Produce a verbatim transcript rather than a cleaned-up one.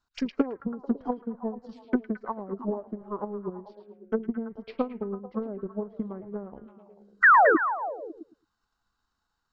She felt Mister Tulkinghorn's suspicious eyes watching her always, and began to tremble in dread of what he might know.